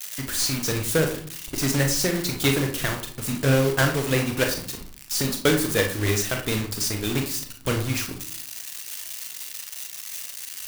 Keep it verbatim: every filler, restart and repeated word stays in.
Before he proceeds any further, it is necessary to give an account of the Earl and of Lady Blessington, since both of their careers have been, to say the least, unusual.